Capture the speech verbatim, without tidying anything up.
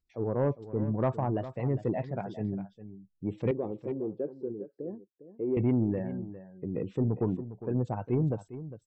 حوارات في المرافعه اللي هتتعمل في الاخر عشان يفرجوا عن صامويل جاكسون وبتاع. هي دي ال- ال- الفيلم كله، فيلم ساعتين بس.